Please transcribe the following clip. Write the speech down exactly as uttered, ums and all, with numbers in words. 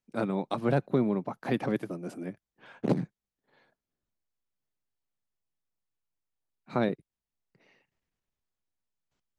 あの、脂っこいものばっかり食べてたんですね。はい。